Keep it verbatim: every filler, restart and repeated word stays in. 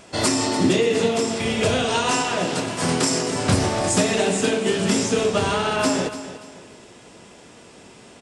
Les hommes crient le rage, c'est la seule musique sauvage.